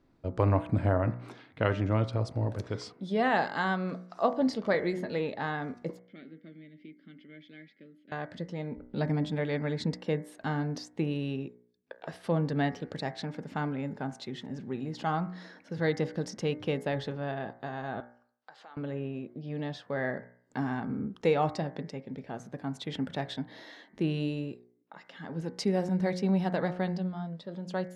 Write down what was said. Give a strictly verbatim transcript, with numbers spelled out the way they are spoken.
Bunreacht na HÉireann. Gareth, do you want to tell us more about this? Yeah, um, up until quite recently, um, it's there's probably been a few controversial articles, uh, particularly in, like I mentioned earlier, in relation to kids, and the fundamental protection for the family in the Constitution is really strong. So it's very difficult to take kids out of a, a, a family unit where um, they ought to have been taken because of the Constitution protection. The I can't, was it two thousand thirteen we had that referendum on children's rights?